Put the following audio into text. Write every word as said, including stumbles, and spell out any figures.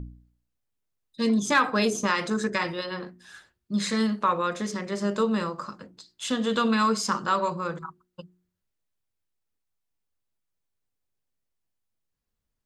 所以你现在回忆起来，就是感觉你生宝宝之前这些都没有考，甚至都没有想到过会有这样。